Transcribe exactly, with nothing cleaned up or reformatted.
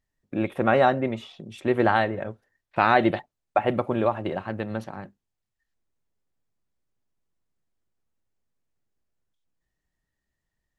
الاجتماعيه عندي مش مش ليفل عالي قوي، فعادي بحب, بحب اكون لوحدي الى حد ما ساعات.